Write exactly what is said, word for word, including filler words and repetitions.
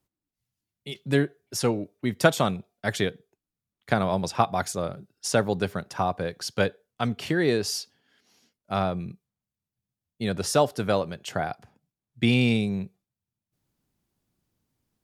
there. So we've touched on actually a, kind of almost hotbox uh, several different topics, but I'm curious, um, you know, the self-development trap being